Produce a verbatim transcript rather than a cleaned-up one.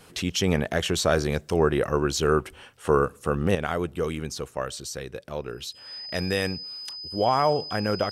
Teaching and exercising authority are reserved for, for men. I would go even so far as to say the elders. And then while I know Doctor